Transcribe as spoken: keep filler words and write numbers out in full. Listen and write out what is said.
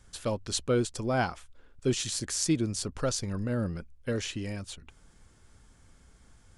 felt disposed to laugh, though she succeeded in suppressing her merriment ere she answered.